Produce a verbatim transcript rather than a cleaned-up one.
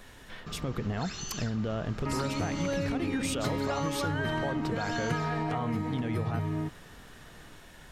Smoke it now, and uh, and put the rest back. You can cut it yourself, obviously with plug tobacco. Um, you know, you'll have